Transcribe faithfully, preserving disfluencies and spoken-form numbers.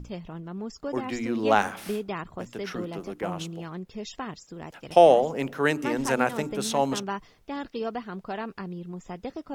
تهران و مسکو در سوریه به درخواست دولت قانونی آن کشور صورت گرفته است. Paul in Corinthians, and I think the psalmist در غیاب همکارم امیر مصدق